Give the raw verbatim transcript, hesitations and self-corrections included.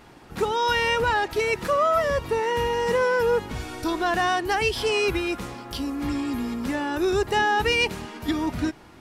声は聞こえてる止まらない日々君に会うたびよく